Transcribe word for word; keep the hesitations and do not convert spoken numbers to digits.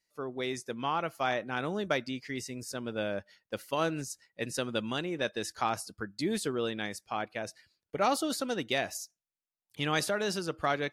for ways to modify it, not only by decreasing some of the, the funds and some of the money that this costs to produce a really nice podcast, but also some of the guests. You know, I started this as a project